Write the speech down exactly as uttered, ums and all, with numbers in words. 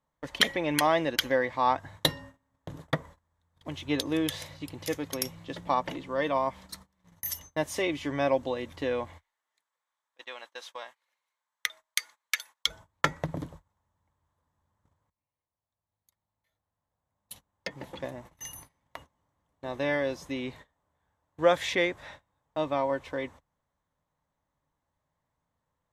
Worth keeping in mind that it's very hot. Once you get it loose, you can typically just pop these right off. That saves your metal blade too, by doing it this way. Okay. Now there is the rough shape of our trade